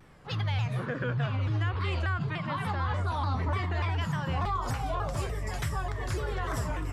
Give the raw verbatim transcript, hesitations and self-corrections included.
Fitness.